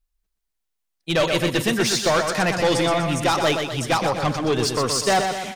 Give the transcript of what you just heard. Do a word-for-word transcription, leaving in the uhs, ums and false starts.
You know, if a defender starts kind of closing on him, he's got like he's got more comfortable with his first step,